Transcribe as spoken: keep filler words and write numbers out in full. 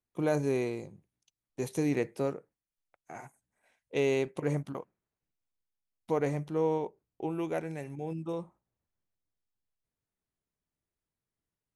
Películas de, de este director. ah, eh, por ejemplo, por ejemplo, Un lugar en el mundo.